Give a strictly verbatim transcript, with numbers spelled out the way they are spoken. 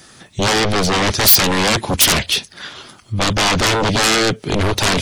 یه وزارت صنایع کوچک و بعدا دیگه اینو